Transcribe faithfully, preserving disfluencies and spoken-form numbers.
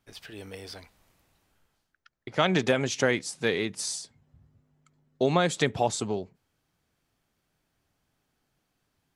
It's pretty amazing. It kind of demonstrates that it's almost impossible